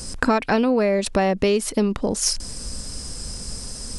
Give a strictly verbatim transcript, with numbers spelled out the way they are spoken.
Caught unawares by a base impulse.